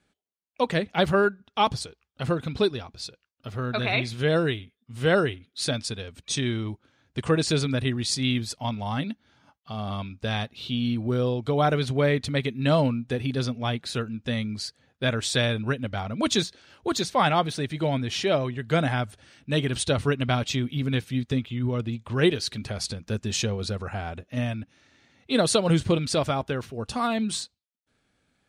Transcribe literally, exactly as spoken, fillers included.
Okay, I've heard opposite. I've heard completely opposite. I've heard okay. that he's very, very sensitive to the criticism that he receives online, um, that he will go out of his way to make it known that he doesn't like certain things that are said and written about him, which is which is fine. Obviously, if you go on this show, you're going to have negative stuff written about you, even if you think you are the greatest contestant that this show has ever had. And, you know, someone who's put himself out there four times,